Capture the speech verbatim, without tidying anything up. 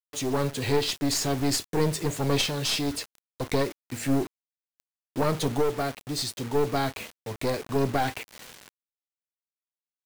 you want to H P service print information sheet. Okay, if you want to go back, this is to go back. Okay, go back.